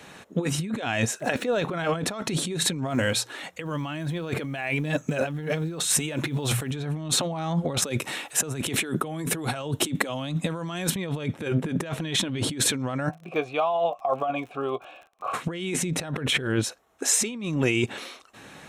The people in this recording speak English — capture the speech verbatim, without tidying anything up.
with you guys, I feel like when I, when I talk to Houston runners, it reminds me of like a magnet that I, you'll see on people's fridges every once in a while, where it's like, it says like, if you're going through hell, keep going. It reminds me of like the, the definition of a Houston runner, because y'all are running through crazy temperatures, seemingly